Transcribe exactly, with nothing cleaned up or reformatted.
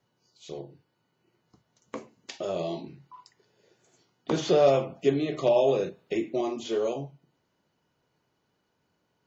So um, just uh, give me a call at eight one zero,